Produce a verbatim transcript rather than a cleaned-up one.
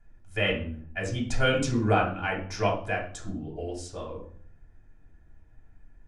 Then, as he turned to run, I dropped that tool also.